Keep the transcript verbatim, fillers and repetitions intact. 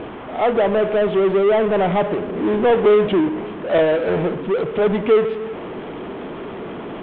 Anglo-Americans will say, it ain't going to happen. He's not going to uh, predicate